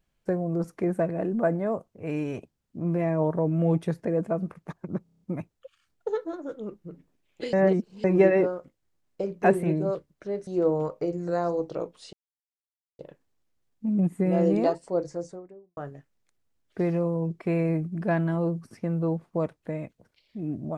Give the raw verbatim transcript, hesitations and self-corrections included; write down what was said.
segundos que salga del baño, eh, me ahorro mucho teletransportándome. El Ay, ya de- público, el así, público prefirió en la otra opción, ¿en la de la serio? fuerza sobrehumana. Pero que gana siendo fuerte.